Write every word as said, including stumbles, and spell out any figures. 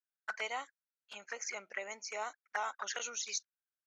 Esate batera, infekzioen prebentzioa da osasun sisteman